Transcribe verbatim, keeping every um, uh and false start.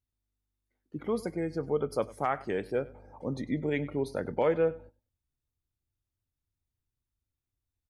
Die Klosterkirche wurde zur Pfarrkirche und die übrigen Klostergebäude